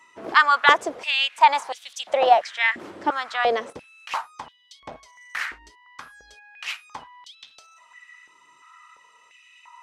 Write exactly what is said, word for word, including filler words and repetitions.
And we're about to pay tennis for fifty-three extra. Come and join us.